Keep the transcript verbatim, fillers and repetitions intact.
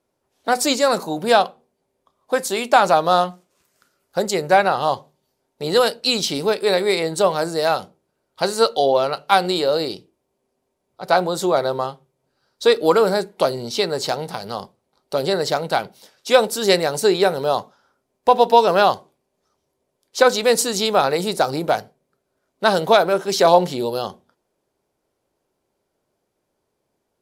那至于这样的股票会持续大涨吗？很简单啦、啊、哈，你认为疫情会越来越严重，还是怎样？还是是偶然的案例而已？啊，答案不是出来了吗？所以我认为它是短线的强弹哦，短线的强弹，就像之前两次一样，有没有？啵啵啵，有没有？消息面刺激嘛，连续涨停板，那很快有没有个小红旗？有没有？